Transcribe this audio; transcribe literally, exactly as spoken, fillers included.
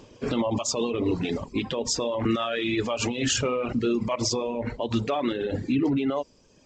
ambasadorem Lublina. I to, co najważniejsze, był bardzo oddany i Lublinowi,